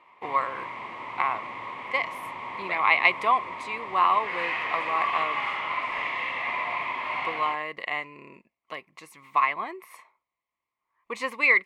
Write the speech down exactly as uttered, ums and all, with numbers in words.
or um, this. You know, I, I don't do well with a lot of blood and, like, just violence, which is weird.